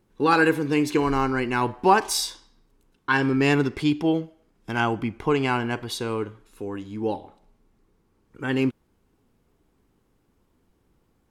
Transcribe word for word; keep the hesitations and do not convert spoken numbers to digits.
A lot of different things going on right now, but I'm a man of the people, and I will be putting out an episode for you all. My name